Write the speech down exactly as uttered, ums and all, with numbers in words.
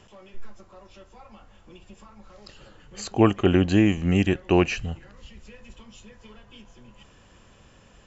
сколько людей в мире точно